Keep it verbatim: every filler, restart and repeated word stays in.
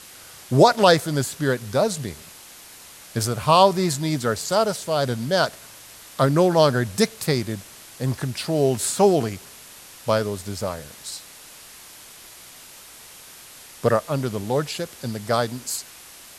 What life in the Spirit does mean is that how these needs are satisfied and met are no longer dictated and controlled solely by those desires, but are under the lordship and the guidance